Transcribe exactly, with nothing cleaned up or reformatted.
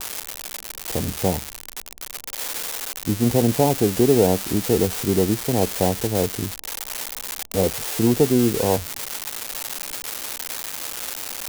Kommentar. I sin kommentar til dette vers udtaler Srila Vishwanath Chakravarti, at Shrutadev og